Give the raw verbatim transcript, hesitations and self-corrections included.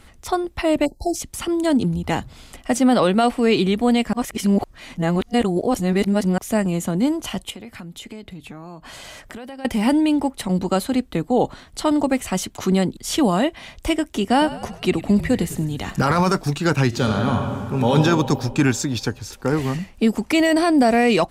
천팔백팔십삼 년입니다. 하지만 얼마 후에 일본의 강화상에서는 자취를 감추게 되죠. 그러다가 대한민국 정부가 수립되고 천구백사십구 년 시월 태극기가 국기로 공표됐습니다. 나라마다 국기가 다 있잖아요. 그럼 언제부터 국기를 쓰기 시작했을까요? 그건? 이 국기는 한 나라의 역